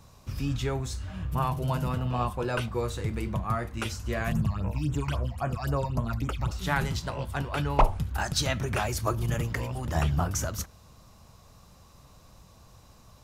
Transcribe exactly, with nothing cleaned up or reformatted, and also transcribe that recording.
videos, mga kung ano-anong mga collab ko sa iba-ibang artist yan, mga video na kung ano-ano, mga beatbox challenge na kung ano-ano. At syempre guys, huwag nyo na rin kalimutan mag-subscribe.